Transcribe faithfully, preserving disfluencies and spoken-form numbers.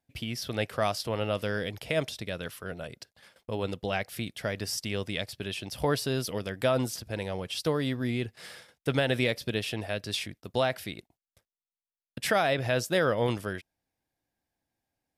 peace when they crossed one another and camped together for a night. But when the Blackfeet tried to steal the expedition's horses or their guns, depending on which story you read, the men of the expedition had to shoot the Blackfeet. The tribe has their own version.